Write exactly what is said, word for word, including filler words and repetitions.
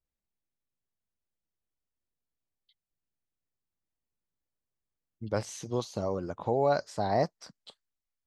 بس بص هقول لك، هو ساعات